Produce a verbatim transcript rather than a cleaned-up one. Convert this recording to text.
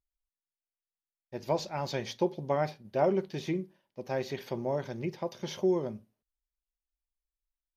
Het was aan zijn stoppelbaard duidelijk te zien dat hij zich vanmorgen niet had geschoren.